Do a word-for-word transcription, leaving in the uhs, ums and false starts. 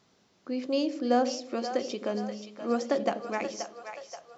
Gwyneth loves Roasted Chicken Roasted Duck Rice